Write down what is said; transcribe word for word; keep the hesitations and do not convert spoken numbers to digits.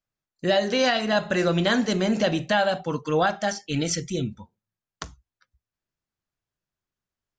La aldea era predominantemente habitada por croatas en ese tiempo.